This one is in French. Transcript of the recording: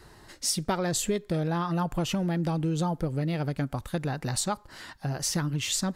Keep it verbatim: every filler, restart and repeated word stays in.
Si par la suite, l'an prochain ou même dans deux ans, on peut revenir avec un portrait de la, de la sorte, euh, c'est enrichissant